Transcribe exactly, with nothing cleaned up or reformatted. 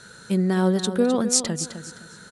And now little girl and study.